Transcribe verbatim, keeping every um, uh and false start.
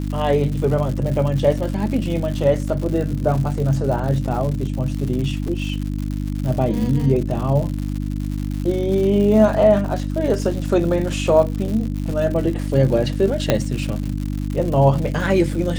Aí a gente foi pra, também pra Manchester, mas tá rapidinho. Manchester, pra poder dar um passeio na cidade e tal, aqueles pontos turísticos, na Bahia uhum. e tal. E é, acho que foi isso. A gente foi meio no shopping, eu não lembro onde que foi agora, acho que foi Manchester o shopping. Enorme. Ai, eu fui no,